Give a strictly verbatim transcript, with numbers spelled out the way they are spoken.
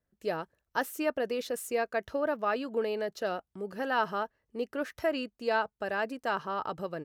रीत्या अस्य प्रदेशस्य कठोरवायुगुणेन च मुघलाः निकृष्टरीत्या पराजिताः अभवन्।